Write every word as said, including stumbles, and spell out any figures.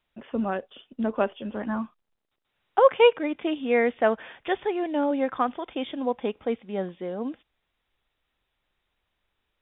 so much. No questions right now. Okay, great to hear. So just so you know, your consultation will take place via Zoom.